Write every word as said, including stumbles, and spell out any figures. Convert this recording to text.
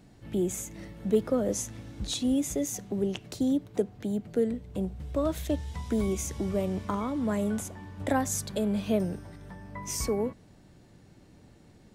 peace, because Jesus will keep the people in perfect peace when our minds trust in Him. So